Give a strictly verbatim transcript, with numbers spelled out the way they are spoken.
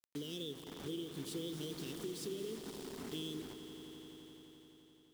a lot of radio controlled helicopters together, and